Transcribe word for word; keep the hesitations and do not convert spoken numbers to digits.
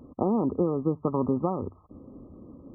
and irresistible desserts.